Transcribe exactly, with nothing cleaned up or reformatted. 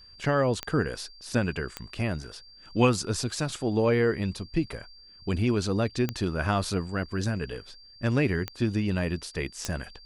Charles Curtis, senator from Kansas, was a successful lawyer in Topeka when he was elected to the House of Representatives and later to the United States Senate.